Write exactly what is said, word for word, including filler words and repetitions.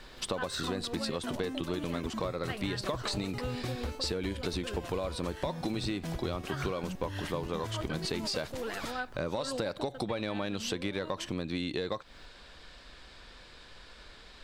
tabas siis Ventspilsi vastu peetud võidumängus kaare tagant viiest kaks ning see oli ühtlasi üks populaarsemaid pakkumisi, kui antud tulemus pakkus lausa kakskümmend seitse vastajat. Kokku pani oma ennustuse kirja kakskümmend viis